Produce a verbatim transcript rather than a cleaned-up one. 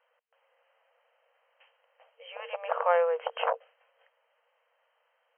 Юрий Михайлович.